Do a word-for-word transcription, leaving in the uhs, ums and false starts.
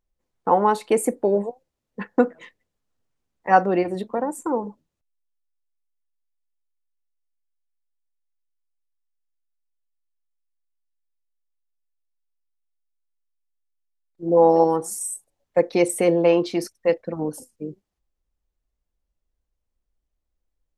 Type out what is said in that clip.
Então, acho que esse povo é a dureza de coração. Nossa, que excelente isso que você trouxe.